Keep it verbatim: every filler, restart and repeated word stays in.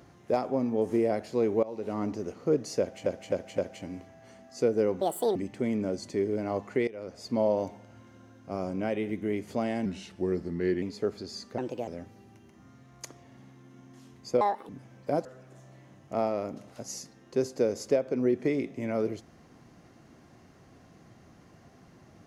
That one will be actually welded onto the hood section, section so there will be a seam between those two, and I'll create a small uh, ninety degree flange where the mating surfaces come together. So that's, uh, that's just a step and repeat. You know, there's